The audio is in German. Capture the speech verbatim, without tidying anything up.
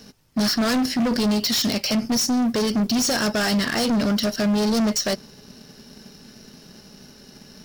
Nach neuen phylogenetischen Erkenntnissen bilden diese aber eine eigene Unterfamilie mit zwei